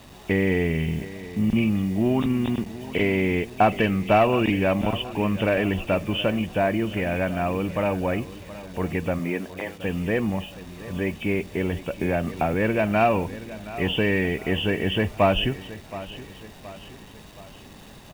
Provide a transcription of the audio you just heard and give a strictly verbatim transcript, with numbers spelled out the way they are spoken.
eh, ningún eh, atentado, digamos, contra el estatus sanitario que ha ganado el Paraguay, porque también entendemos de que el gan, haber ganado ese, ese, ese espacio